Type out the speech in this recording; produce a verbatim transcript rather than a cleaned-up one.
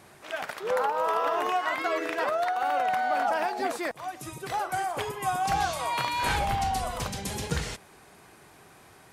아, 갔다 우리 그냥. 아, 자, 현지혁 씨. 아, 진짜